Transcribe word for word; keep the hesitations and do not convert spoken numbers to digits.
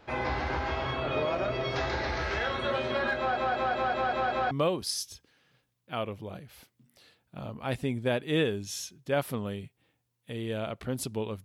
most out of life. Um, I think that is definitely a, a principle of